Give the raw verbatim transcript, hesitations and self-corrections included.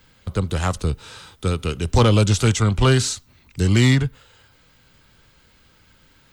them to have to, the, the, they put a legislature in place, they lead,